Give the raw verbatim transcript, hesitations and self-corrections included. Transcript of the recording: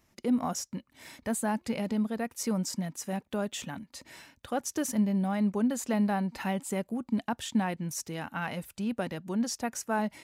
im Osten. Das sagte er dem Redaktionsnetzwerk Deutschland. Trotz des in den neuen Bundesländern teils sehr guten Abschneidens der AfD bei der Bundestagswahl